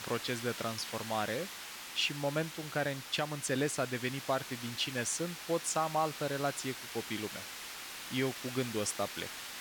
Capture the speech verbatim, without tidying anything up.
proces de transformare și în momentul în care ce am înțeles a devenit parte din cine sunt, pot să am altă relație cu copilul meu. Eu cu gândul ăsta plec.